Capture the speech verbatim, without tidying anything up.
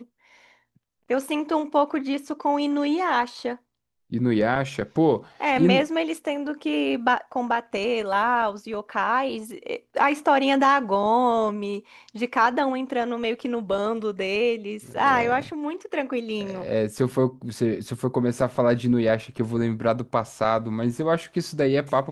Eu sinto um pouco disso com Inuyasha. Inuyasha, pô, É, In- mesmo eles tendo que ba- combater lá os yokais, eh, a historinha da Agome, de cada um entrando meio que no bando deles. Ah, eu acho muito tranquilinho. é, se eu for, se, se eu for começar a falar de Inuyasha que eu vou lembrar do passado, mas eu acho que isso daí é papo